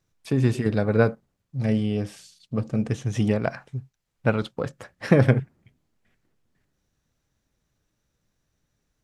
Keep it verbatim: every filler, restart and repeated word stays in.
Sí, sí, sí, la verdad, ahí es bastante sencilla la, la respuesta.